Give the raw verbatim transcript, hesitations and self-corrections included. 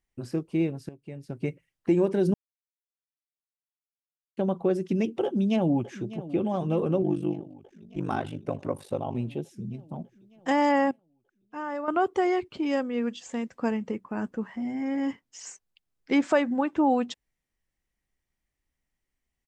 não sei o quê, não sei o quê, não sei o quê. Tem outras no... que é uma coisa que nem para mim é útil, porque eu não, não, eu não uso imagem tão profissionalmente assim, então... É... Ah, eu anotei aqui, amigo, de cento e quarenta e quatro hertz. E foi muito útil.